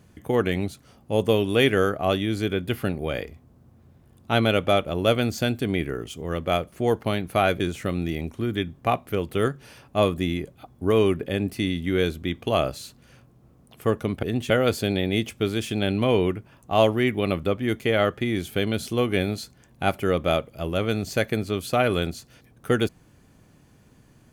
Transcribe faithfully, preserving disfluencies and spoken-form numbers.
recordings, although later I'll use it a different way. I'm at about eleven centimeters, or about four point five is from the included pop filter of the Rode N T U S B Plus. For comparison in each position and mode, I'll read one of W K R P's famous slogans after about eleven seconds of silence, courtesy